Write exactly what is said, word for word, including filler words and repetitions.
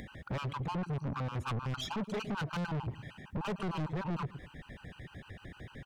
το επόμενο θα μπορούσα και έχει να κάνει με το λιγότερο